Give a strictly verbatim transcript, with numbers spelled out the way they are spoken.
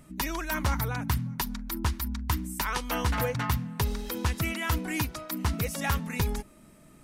New Lamba Alat, Salmon Way, Nigerian breed, Asian breed.